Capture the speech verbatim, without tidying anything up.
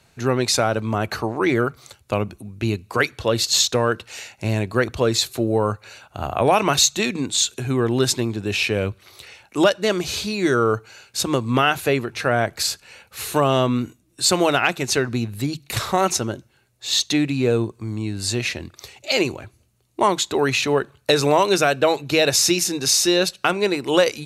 drumming side of my career. Thought it would be a great place to start and a great place for uh, a lot of my students who are listening to this show. Let them hear some of my favorite tracks from someone I consider to be the consummate studio musician. Anyway, long story short, as long as I don't get a cease and desist, I'm going to let